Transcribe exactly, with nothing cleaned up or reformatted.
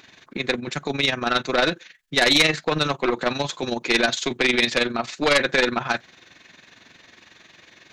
entre muchas comillas, más natural, y ahí es cuando nos colocamos como que la supervivencia del más fuerte, del más